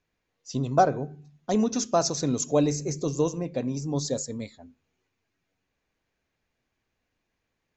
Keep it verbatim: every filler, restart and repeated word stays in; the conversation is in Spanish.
Sin embargo, hay muchos pasos en los cuales estos dos mecanismos se asemejan.